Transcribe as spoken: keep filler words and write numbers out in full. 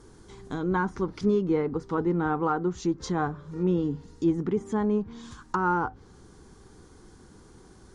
naslov knjige gospodina Vladušića Mi izbrisani, a